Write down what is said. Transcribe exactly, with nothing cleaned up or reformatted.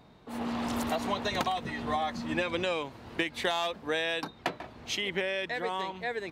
That's one thing about these rocks. You never know. Big trout, red, sheephead, everything, drum. Everything.